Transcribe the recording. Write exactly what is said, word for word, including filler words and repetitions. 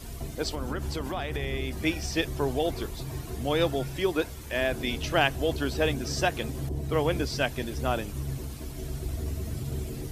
This one ripped to right, a base hit for Wolters. Moya will field it at the track. Wolters heading to second. Throw into second is not in